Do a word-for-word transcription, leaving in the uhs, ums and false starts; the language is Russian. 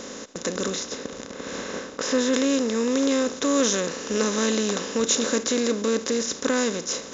это грусть. К сожалению, у меня тоже навали. Очень хотели бы это исправить.